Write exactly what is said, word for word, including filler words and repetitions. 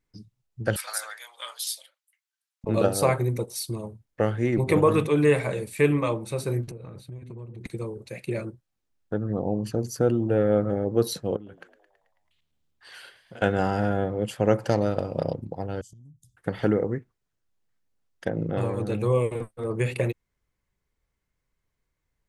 ده الفيلم جامد قوي الصراحة. ده أنصحك إن أنت تسمعه. رهيب ممكن برضو رهيب. تقول لي ح- فيلم أو مسلسل أنت سمعته برضو كده وتحكي لي عنه. فيلم أو مسلسل، آه، بص هقولك. أنا ع- اتفرجت على على كان حلو قوي. كان اه، ده اللي آه، هو بيحكي عن